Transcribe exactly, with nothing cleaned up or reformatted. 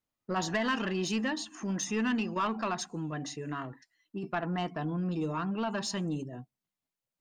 Les veles rígides funcionen igual que les convencionals i permeten un millor angle de cenyida.